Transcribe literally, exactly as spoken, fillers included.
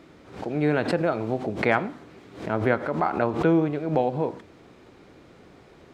cũng như là chất lượng vô cùng kém. À, việc các bạn đầu tư những cái bộ